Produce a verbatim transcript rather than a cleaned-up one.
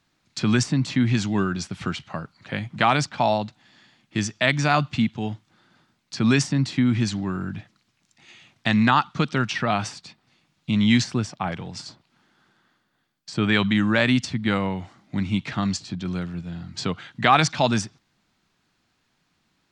to listen to his word is the first part, okay? God has called his exiled people to listen to his word and not put their trust in useless idols, so they'll be ready to go when he comes to deliver them. So God has called his